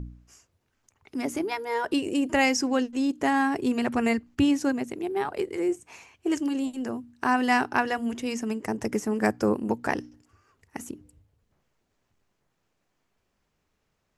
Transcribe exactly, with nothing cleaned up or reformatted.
Y me hace miau miau y, y trae su bolita y me la pone en el piso y me hace miau miau. Él es, él es muy lindo. Habla, habla mucho y eso me encanta que sea un gato vocal. Así.